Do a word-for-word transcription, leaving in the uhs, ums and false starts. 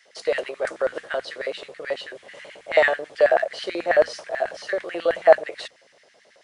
standing member of the Conservation Commission, and uh, she has uh, certainly had an